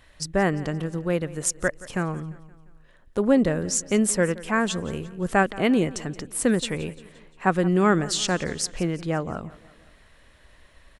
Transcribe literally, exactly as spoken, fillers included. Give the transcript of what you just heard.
bend under the weight of this brick kiln. The windows, inserted casually, without any attempt at symmetry, have enormous shutters painted yellow.